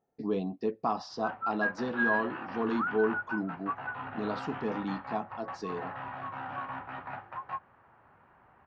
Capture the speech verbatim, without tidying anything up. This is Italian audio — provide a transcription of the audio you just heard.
Seguente passa all'Azerjoj Volejbol Klubu nella Superliqa Azera.